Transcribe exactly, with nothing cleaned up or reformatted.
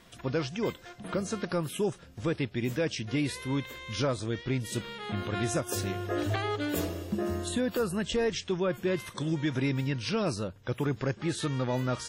подождет. В конце-то концов, в этой передаче действует джазовый принцип импровизации. Все это означает, что вы опять в клубе времени джаза, который прописан на волнах